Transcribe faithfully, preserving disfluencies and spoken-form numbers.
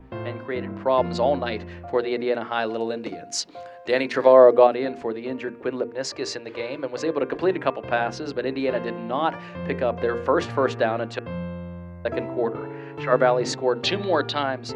and created problems all night for the Indiana High Little Indians. Danny Trevorrow got in for the injured Quinn Lipniscus in the game and was able to complete a couple passes, but Indiana did not pick up their first first down until the second quarter. Char Valley scored two more times